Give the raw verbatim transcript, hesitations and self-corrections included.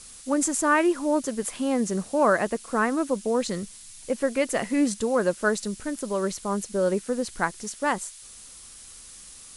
When society holds up its hands in horror at the crime of abortion, it forgets at whose door the first and principal responsibility for this practice rests.